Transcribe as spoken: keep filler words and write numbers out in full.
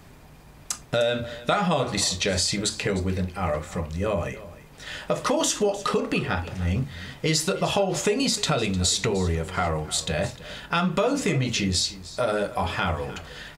Um, that hardly suggests he was killed with an arrow from the eye. Of course, what could be happening is that the whole thing is telling the story of Harold's death, and both images uh, are Harold.